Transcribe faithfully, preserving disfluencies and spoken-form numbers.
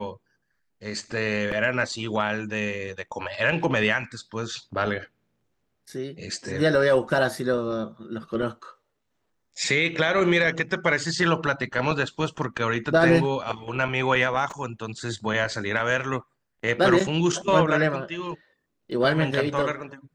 este, eran así igual de, de comer, eran comediantes, pues, valga. Sí, un Este, día lo voy a buscar así lo- los conozco. sí, claro, y mira, ¿qué te parece si lo platicamos después? Porque ahorita Dale, tengo a un amigo ahí abajo, entonces voy a salir a verlo. Eh, pero fue dale, un gusto no hay hablar problema. contigo. Me Igualmente, encantó hablar Víctor. contigo.